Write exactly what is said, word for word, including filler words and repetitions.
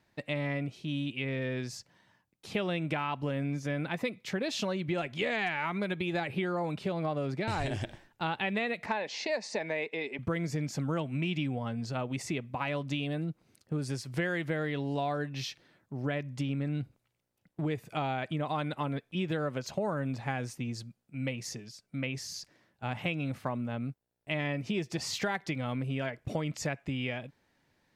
and he is killing goblins. And I think traditionally you'd be like, yeah, I'm going to be that hero and killing all those guys. uh, and then it kind of shifts and they, it, it brings in some real meaty ones. Uh, we see a bile demon who is this very, very large red demon with, uh, you know, on, on either of its horns has these maces, mace uh, hanging from them. And he is distracting them. He like points at the, uh,